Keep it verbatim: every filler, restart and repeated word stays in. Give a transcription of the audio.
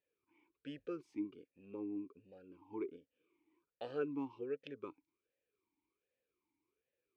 ꯄꯤꯄꯜꯁꯤꯡꯒꯤ ꯃꯑꯣꯡ ꯃꯥꯟꯅ ꯍꯧꯔꯛꯏ꯫ ꯑꯍꯥꯟꯕ ꯍꯧꯔꯛꯂꯤꯕ